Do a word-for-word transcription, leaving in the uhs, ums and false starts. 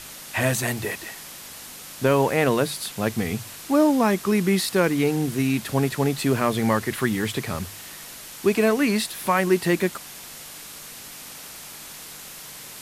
has ended. Though analysts, like me, will likely be studying the twenty twenty-two housing market for years to come, we can at least finally take a